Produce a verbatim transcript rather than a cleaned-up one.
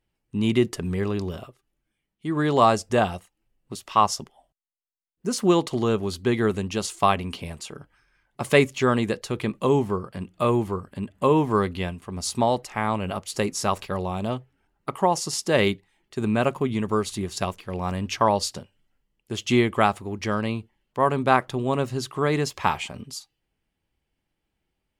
needed to merely live. He realized death was possible. This will to live was bigger than just fighting cancer, a faith journey that took him over and over and over again from a small town in upstate South Carolina across the state to the Medical University of South Carolina in Charleston. This geographical journey brought him back to one of his greatest passions.